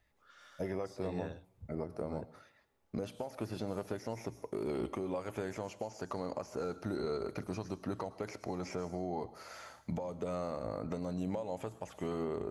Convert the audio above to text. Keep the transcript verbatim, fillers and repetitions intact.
Exactement, C'est, exactement. ouais. Mais je pense que c'est une réflexion, c'est, euh, que la réflexion, je pense, c'est quand même assez, euh, plus, euh, quelque chose de plus complexe pour le cerveau, euh, bah, d'un d'un animal en fait, parce que